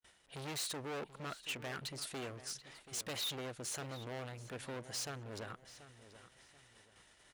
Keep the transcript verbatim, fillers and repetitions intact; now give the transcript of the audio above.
He used to walk much about his fields, especially of a summer morning before the sun was up.